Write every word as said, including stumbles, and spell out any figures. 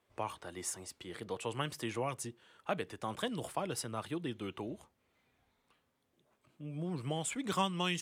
peur d'aller s'inspirer d'autres choses. Même si tes joueurs disent « Ah, ben, t'es en train de nous refaire le scénario des deux tours. » Moi, je m'en suis grandement